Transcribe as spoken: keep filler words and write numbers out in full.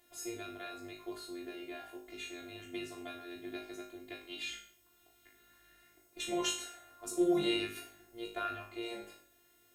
Szívemre ez még hosszú ideig el fog kísérni, és bízom benne, hogy a gyülekezetünket is. És most az új év nyitányaként